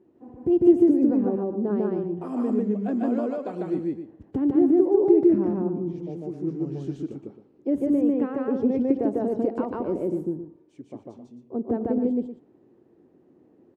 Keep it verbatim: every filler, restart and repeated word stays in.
Betest du überhaupt? Nein. Ah, mais un malheur est arrivé. Dann wirst du Unglück haben. Ich m'en fous, je mange ce truc-là. Ist mir egal, ich möchte das heute auch essen. Und dann bin ich